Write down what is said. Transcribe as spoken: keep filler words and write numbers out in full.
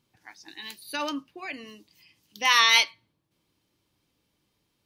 person. And it's so important that